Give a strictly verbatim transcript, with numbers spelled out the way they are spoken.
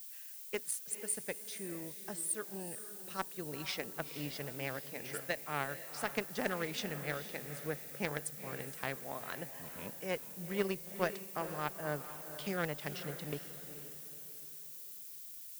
it's specific to a certain population of Asian Americans sure. that are second generation Americans with parents born in Taiwan. Mm-hmm. It really put a lot of care and attention into making